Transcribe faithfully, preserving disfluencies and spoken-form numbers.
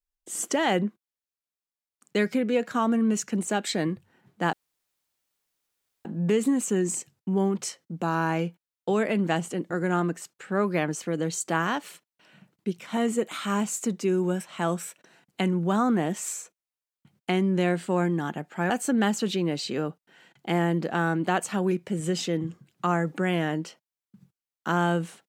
Instead, there could be a common misconception that businesses won't buy or invest in ergonomics programs for their staff because it has to do with health and wellness and therefore not a priority. That's a messaging issue. And um, that's how we position our brand of